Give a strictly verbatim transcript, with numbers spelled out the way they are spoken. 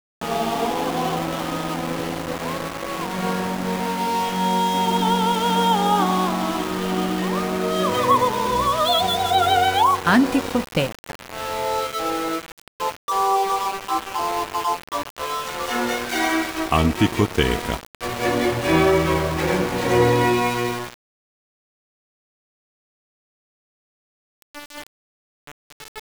Antipoté. Anticoteca.